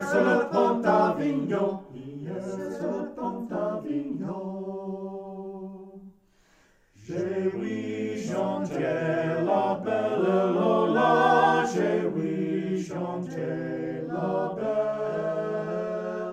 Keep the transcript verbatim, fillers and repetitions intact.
Sur le pont d'Avignon, hier sur le pont d'Avignon, j'ai oui chanté la belle Lola, j'ai oui chanté la belle.